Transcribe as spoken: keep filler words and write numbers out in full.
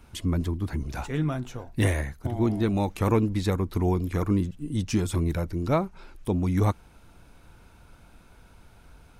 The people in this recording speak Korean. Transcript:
십만 정도 됩니다. 제일 많죠. 예. 그리고 어. 이제 뭐 결혼 비자로 들어온 결혼 이주 여성이라든가 또 뭐 유학